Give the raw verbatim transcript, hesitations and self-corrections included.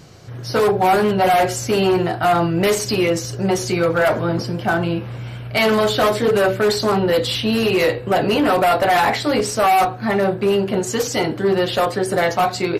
So one that I've seen, um, Misty is Misty over at Williamson County Animal Shelter. The first one that she let me know about that I actually saw kind of being consistent through the shelters that I talked to